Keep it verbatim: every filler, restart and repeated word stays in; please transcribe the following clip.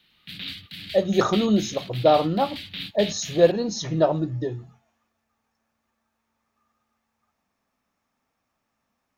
Ad yexnunes leqder-nneɣ, ad sberrin seg-neɣ medden.